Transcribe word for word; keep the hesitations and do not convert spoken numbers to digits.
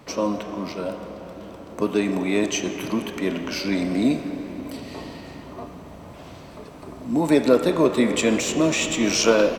W początku, że podejmujecie trud pielgrzymi. Mówię dlatego o tej wdzięczności, że